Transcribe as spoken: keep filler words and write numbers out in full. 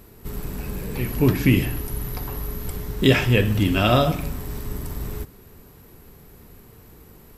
يقول فيه يحيى الدينار